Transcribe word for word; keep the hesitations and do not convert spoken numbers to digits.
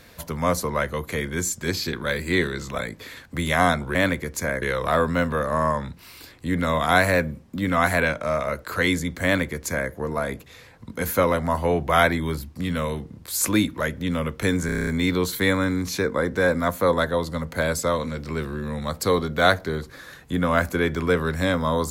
the muscle, like, okay, this this shit right here is like beyond panic attack. I remember, um, you know, I had, you know, I had a, a crazy panic attack where like it felt like my whole body was, you know, sleep, like, you know, the pins and needles feeling and shit like that. And I felt like I was going to pass out in the delivery room. I told the doctors, you know, after they delivered him, I was